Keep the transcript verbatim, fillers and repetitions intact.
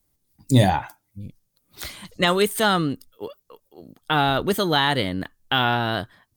Yeah. Now with um uh with Aladdin, uh